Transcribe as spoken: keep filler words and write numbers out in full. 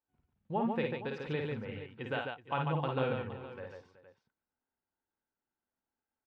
One thing that's clear for me is that I'm not alone in all of this.